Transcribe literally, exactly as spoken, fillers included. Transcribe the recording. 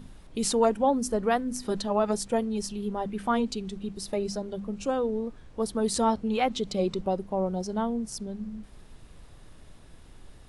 He saw at once that Ransford, however strenuously he might be fighting to keep his face under control, was most certainly agitated by the coroner's announcement.